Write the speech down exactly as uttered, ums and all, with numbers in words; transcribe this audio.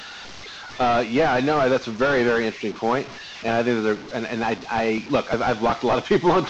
Uh, yeah, no, that's a very, very interesting point, and I think there's a, and, and I, I look, I've, I've blocked a lot of people on